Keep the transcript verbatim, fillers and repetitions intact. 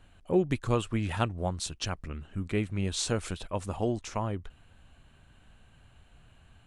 Oh, because we had once a chaplain who gave me a surfeit of the whole tribe.